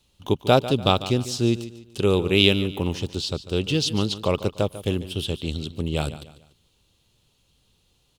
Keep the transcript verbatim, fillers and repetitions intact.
گپتا تہٕ باقین سۭتۍ ترٲو رے ین کنوُہ شیتھ تہٕ ستتأجی ہَس منٛز کولکتہ فلم سوسائٹی ہٕنٛز بنیاد۔